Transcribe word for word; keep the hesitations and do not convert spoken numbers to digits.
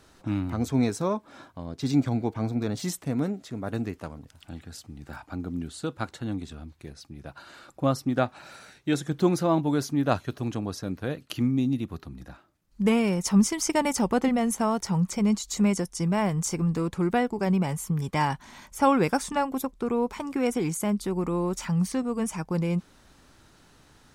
음. 방송에서 어, 지진 경보 방송되는 시스템은 지금 마련되어 있다고 합니다. 알겠습니다. 방금 뉴스 박찬영 기자와 함께했습니다. 고맙습니다. 이어서 교통 상황 보겠습니다. 교통정보센터의 김민희 리포터입니다. 네, 점심시간에 접어들면서 정체는 주춤해졌지만 지금도 돌발 구간이 많습니다. 서울 외곽순환고속도로 판교에서 일산 쪽으로 장수 부근 사고는